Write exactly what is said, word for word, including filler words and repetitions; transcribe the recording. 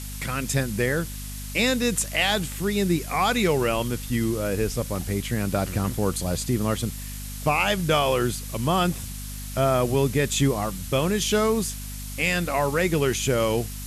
content there. And it's ad-free in the audio realm if you uh, hit us up on patreon.com forward slash Stephen Larson. five dollars a month uh, will get you our bonus shows and our regular show